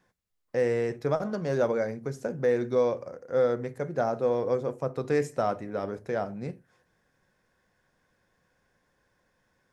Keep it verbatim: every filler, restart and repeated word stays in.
E trovandomi a lavorare in questo albergo, eh, mi è capitato, ho ho fatto tre stati là per tre anni.